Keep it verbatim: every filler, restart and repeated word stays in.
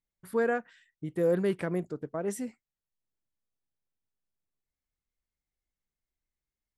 fuera y te doy el medicamento, ¿te parece?